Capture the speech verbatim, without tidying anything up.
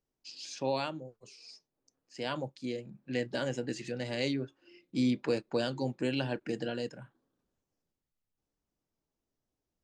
Soamos, seamos quien les dan esas decisiones a ellos y pues puedan cumplirlas al pie de la letra.